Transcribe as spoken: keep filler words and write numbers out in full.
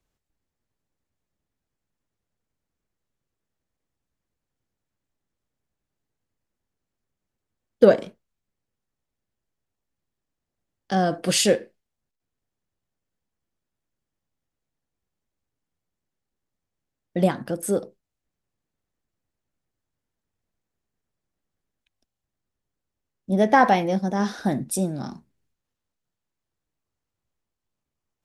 对，呃，不是，两个字，你的大阪已经和它很近了。